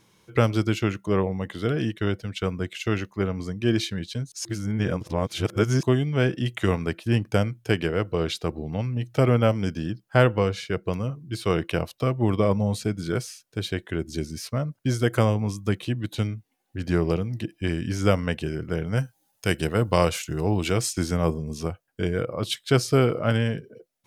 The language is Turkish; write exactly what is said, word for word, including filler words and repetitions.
Depremzede çocuklar olmak üzere ilköğretim çağındaki çocuklarımızın gelişimi için sizinle yanıtlanan tişörtleri koyun ve ilk yorumdaki linkten T G ve bağışta bulunun. Miktar önemli değil. Her bağış yapanı bir sonraki hafta burada anons edeceğiz. Teşekkür edeceğiz ismen. Biz de kanalımızdaki bütün videoların e, izlenme gelirlerini T G ve bağışlıyor olacağız sizin adınıza. E, açıkçası hani